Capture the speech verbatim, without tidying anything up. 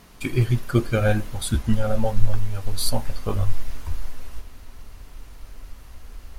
Monsieur Éric Coquerel, pour soutenir l'amendement numéro cent quatre-vingts.